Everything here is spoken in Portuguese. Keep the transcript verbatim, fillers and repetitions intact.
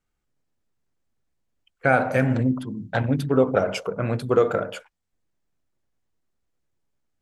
Cara, é muito, é muito burocrático, é muito burocrático.